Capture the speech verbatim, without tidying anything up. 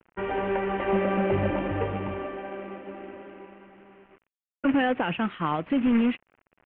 朋友早上好，最近您